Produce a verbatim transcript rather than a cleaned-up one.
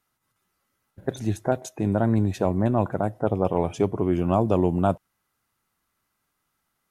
Aquests llistats tindran inicialment el caràcter de relació provisional d'alumnat.